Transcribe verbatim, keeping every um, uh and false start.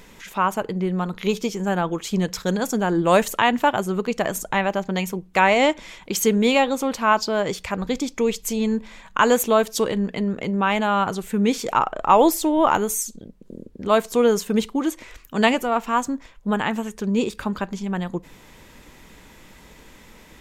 Phase hat, in denen man richtig in seiner Routine drin ist und da läuft's einfach, also wirklich, da ist einfach, dass man denkt, so geil, ich sehe mega Resultate, ich kann richtig durchziehen, alles läuft so in, in, in meiner, also für mich aus so, alles läuft so, dass es für mich gut ist. Und dann gibt's aber Phasen, wo man einfach sagt, so nee, ich komme gerade nicht in meine Routine.